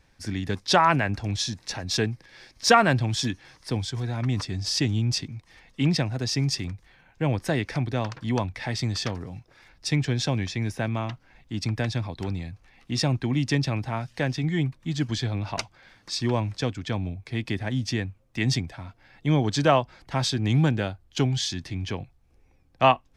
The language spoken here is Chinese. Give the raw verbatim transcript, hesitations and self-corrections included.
子里的渣男同事产生。渣男同事总是会在他面前献殷勤，影响他的心情，让我再也看不到以往开心的笑容。清纯少女心的三妈已经单身好多年，一向独立坚强的她，感情运一直不是很好。希望教主教母可以给她意见，点醒她，因为我知道她是您们的忠实听众。好。